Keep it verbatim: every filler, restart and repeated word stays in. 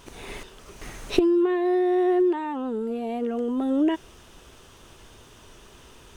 หิงมานั่งแย่ลงมึงนัก